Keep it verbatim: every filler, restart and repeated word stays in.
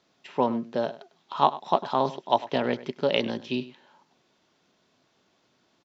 from the hot hothouse of theoretical energy